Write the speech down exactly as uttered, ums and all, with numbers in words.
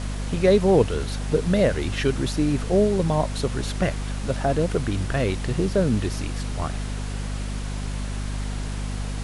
He gave orders that Mary should receive all the marks of respect that had ever been paid to his own deceased wife.